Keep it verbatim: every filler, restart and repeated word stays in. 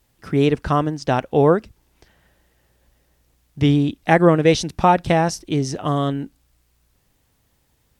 creative commons dot org. The Agro Innovations podcast is on